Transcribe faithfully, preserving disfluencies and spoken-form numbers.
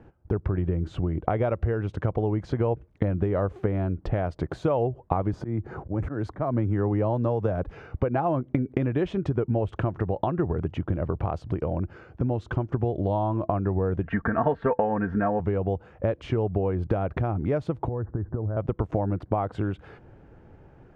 they're pretty dang sweet. I got a pair just a couple of weeks ago, and they are fantastic. So, obviously, winter is coming here. We all know that. But now, in, in addition to the most comfortable underwear that you can ever possibly own, the most comfortable long underwear that you can also own is now available at chill boys dot com. Yes, of course, they still have the performance boxers.